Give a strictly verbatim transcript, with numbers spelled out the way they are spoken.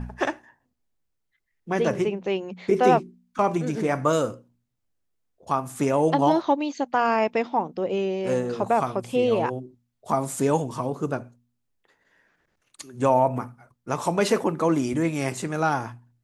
ไม่จริแต่ที่งจริงจริงที่จริงแต่แบบชอบจริงๆอืมอืมคือแอมเบอร์ความเฟี้ยวเงาะแอมเบอร์เขามีสไตล์เป็นของตัวเอเอองเขาแบความบเขาเท่เฟี้ยวอะความเฟี้ยวของเขาคือแบบยอมอ่ะแล้วเขาไม่ใช่คนเกาหลีด้วยไงใช่ไหมล่ะ